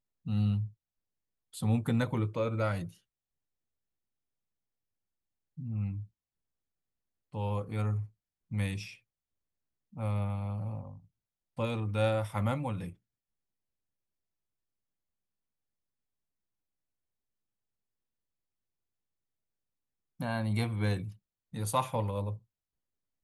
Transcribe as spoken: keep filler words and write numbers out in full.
امم بس ممكن ناكل الطائر ده عادي. امم طائر. ماشي. آه... الطائر ده حمام ولا ايه؟ يعني جه في بالي. هي صح ولا غلط؟